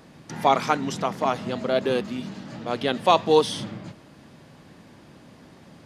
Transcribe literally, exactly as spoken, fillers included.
Farhan Mustafa yang berada di bahagian far post.